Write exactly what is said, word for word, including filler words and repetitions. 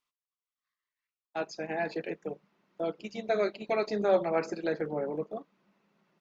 আচ্ছা, হ্যাঁ সেটাই তো। তো কি চিন্তা কর, কি করার চিন্তা ভাবনা ভার্সিটি লাইফের পরে বলো তো?